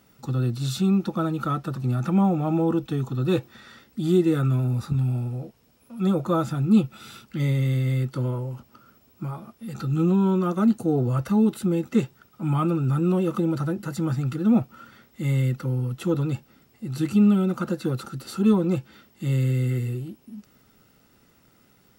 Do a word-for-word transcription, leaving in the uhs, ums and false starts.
ことで、地震とか何かあった時に頭を守るということで、家であのそのねお母さんにえっとまあえっと布の中にこう綿を詰めて、まあ、あの何の役にも立ちませんけれども、えっとちょうどね頭巾のような形を作って、それをね、えー、